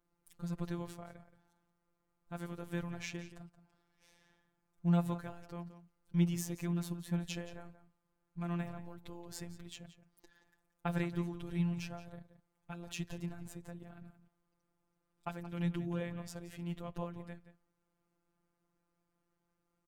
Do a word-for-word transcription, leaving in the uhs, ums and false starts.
Cosa potevo fare? Avevo davvero una scelta. Un avvocato mi disse che una soluzione c'era, ma non era molto semplice. Avrei dovuto rinunciare alla cittadinanza italiana. Avendone due non sarei finito apolide.